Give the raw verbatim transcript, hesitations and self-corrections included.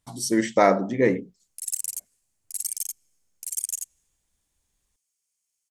do seu estado? Diga aí.